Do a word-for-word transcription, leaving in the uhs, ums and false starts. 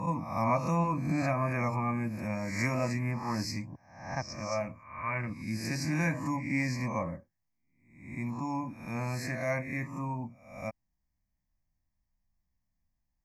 আমার তো আমার যেরকম আমি জিওলজি নিয়ে পড়েছি, এবার আমার ইচ্ছে ছিল একটু পিএইচডি করার, কিন্তু সেটা আর কি একটু